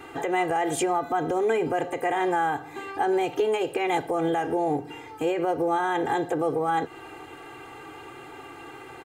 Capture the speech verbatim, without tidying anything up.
ਤੇ मैं गल चूँ आप दोनों ही व्रत करांगा अब मैं किंग ही कहना कौन लागू। हे भगवान अंत भगवान।